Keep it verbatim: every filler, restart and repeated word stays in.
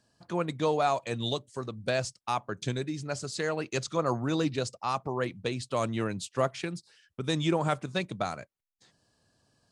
going to go out and look for the best opportunities necessarily. It's going to really just operate based on your instructions, but then you don't have to think about it.